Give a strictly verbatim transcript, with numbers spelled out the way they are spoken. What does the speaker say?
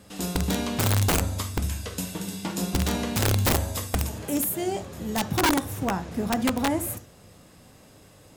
Et c'est la première fois que Radio Brest